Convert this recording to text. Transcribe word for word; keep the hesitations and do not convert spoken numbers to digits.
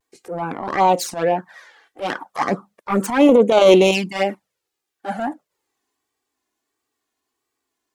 Var o ağaçlara. Ya, An- Antalya'da da öyleydi. Aha.